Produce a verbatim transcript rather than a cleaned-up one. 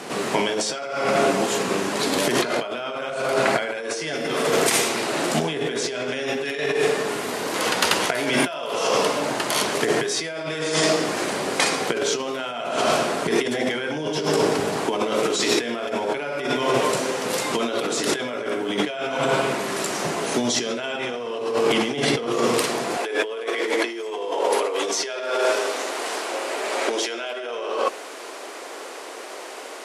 comenzar estas palabras agradeciendo muy especialmente a invitados especiales, personas que tienen que ver mucho con nuestro sistema democrático, con nuestro sistema republicano, funcionarios y ministros del Poder Ejecutivo Provincial, funcionarios